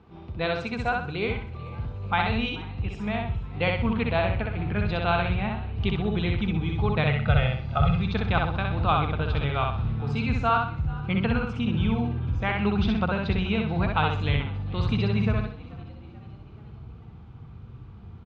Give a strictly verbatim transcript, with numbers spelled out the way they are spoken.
Then उसी के साथ ब्लेड, फाइनली इसमें डेडपूल के डायरेक्टर इंटरेस्ट जता रहे हैं कि वो ब्लेड की मूवी को डायरेक्ट करें। अब इन फ्यूचर क्या होता है वो तो आगे पता चलेगा। उसी के साथ इंटरनल्स की न्यू सेट लोकेशन पता चली है, वो है आइसलैंड, तो उसकी जल्दी से